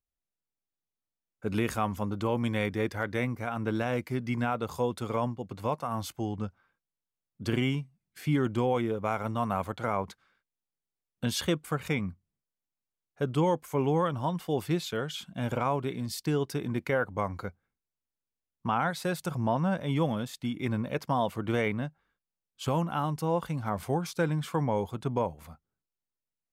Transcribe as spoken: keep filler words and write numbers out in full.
Het lichaam van de dominee deed haar denken aan de lijken die na de grote ramp op het Wad aanspoelden. Drie, vier dooien waren Nanna vertrouwd. Een schip verging. Het dorp verloor een handvol vissers en rouwde in stilte in de kerkbanken. Maar zestig mannen en jongens die in een etmaal verdwenen, zo'n aantal ging haar voorstellingsvermogen te boven.